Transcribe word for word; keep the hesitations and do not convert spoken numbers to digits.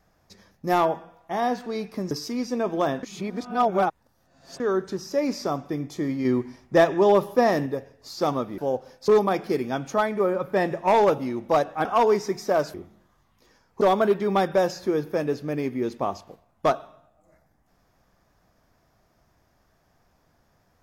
Now, as we consider the season of Lent, she must know well sure to say something to you that will offend some of you. So who am I kidding? I'm trying to offend all of you, but I'm always successful. So I'm going to do my best to offend as many of you as possible. But